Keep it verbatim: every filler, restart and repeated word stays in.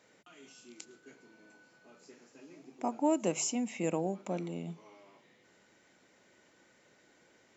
погода в симферополе